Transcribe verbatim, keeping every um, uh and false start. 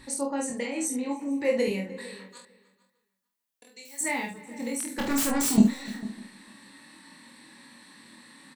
Gastou quase dez mil com um pedreiro. Eu dei reserva, porque daí você fica pensando assim...